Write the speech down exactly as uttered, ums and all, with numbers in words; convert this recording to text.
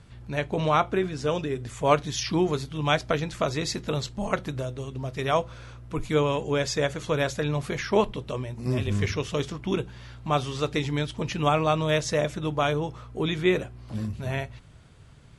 né, como há previsão de, de fortes chuvas e tudo mais para a gente fazer esse transporte da, do, do material, porque o, o S F Floresta ele não fechou totalmente, uhum. né, ele fechou só a estrutura, mas os atendimentos continuaram lá no S F do bairro Oliveira. Uhum. Né?